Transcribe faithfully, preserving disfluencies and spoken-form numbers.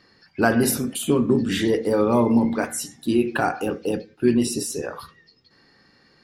La destruction d'objets est rarement pratiquée car elle est peu nécessaire.